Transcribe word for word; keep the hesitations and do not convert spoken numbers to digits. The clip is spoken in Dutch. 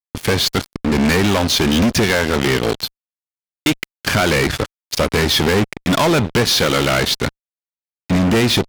gevestigd in de Nederlandse literaire wereld. Ik ga leven staat deze week in alle bestsellerlijsten. En in deze